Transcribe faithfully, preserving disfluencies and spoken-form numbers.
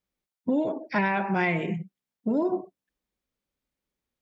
Who am I? Who